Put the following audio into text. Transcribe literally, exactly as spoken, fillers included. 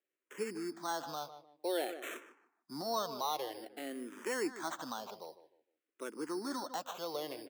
K D Plasma, or X. More modern and very customizable, but with a little extra learning.